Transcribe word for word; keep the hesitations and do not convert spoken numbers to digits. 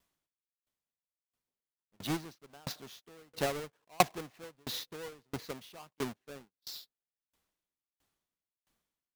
Jesus, the master storyteller, often filled his stories with some shocking things.